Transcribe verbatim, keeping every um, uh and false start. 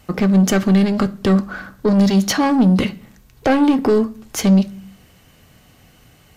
이렇게 문자 보내는 것도 오늘이 처음인데 떨리고 재밌고